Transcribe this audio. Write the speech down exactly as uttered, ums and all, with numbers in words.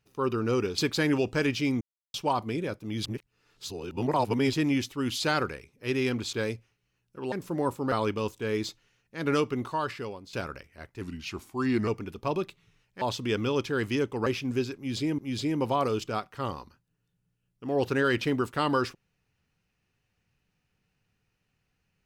Further notice, sixth annual Petit swap meet at the museum continues through Saturday, eight a.m. to stay. There will be for more from Rally both days, and an open car show on Saturday. Activities are free and open to the public. There will also be a military vehicle ration visit museum, museum of autos dot com. The Morrilton Area Chamber of Commerce